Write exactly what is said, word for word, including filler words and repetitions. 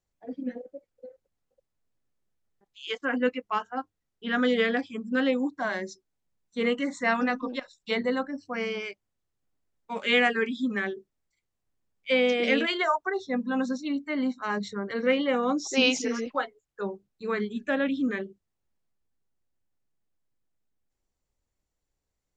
Al final, y eso es lo que pasa y la mayoría de la gente no le gusta eso. Quiere que sea una copia fiel de lo que fue o era el original. Eh, El Sí, Rey León, por ejemplo, no sé si viste el live action. El Rey León sí sí, sí, hicieron sí. igualito, igualito al original.